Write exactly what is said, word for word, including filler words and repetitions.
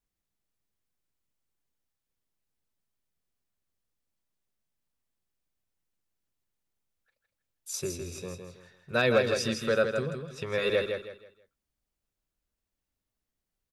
Sí, sí, sí. No, igual yo si fuera tú, sí me diría.